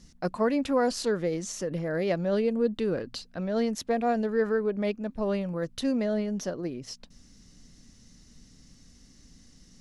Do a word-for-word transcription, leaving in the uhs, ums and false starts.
According to our surveys, said Harry, a million would do it. A million spent on the river would make Napoleon worth two millions at least.